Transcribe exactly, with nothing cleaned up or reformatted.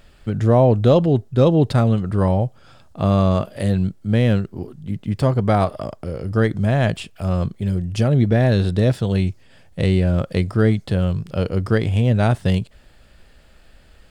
draw, double double time limit draw, uh, and man, you, you talk about a, a great match. Um, you know, Johnny B. Bad is definitely a uh, a great um, a, a great hand, I think.